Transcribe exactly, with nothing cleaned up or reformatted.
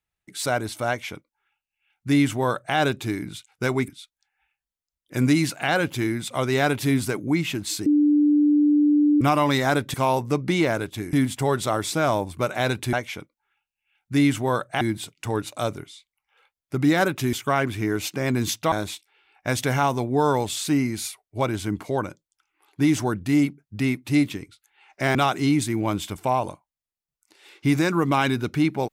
satisfaction. These were attitudes that we, and these attitudes are the attitudes that we should see. Not only attitudes called the Beatitudes towards ourselves, but attitude action. These were attitudes towards others. The Beatitudes described here stand in stark contrast as to how the world sees what is important. These were deep, deep teachings, and not easy ones to follow. He then reminded the people